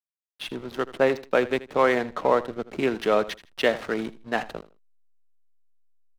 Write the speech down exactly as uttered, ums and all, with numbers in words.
She was replaced by Victorian Court of Appeal judge Geoffrey Nettle.